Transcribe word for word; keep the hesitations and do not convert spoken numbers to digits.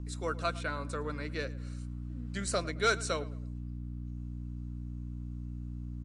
score touchdowns or when they get do something good. So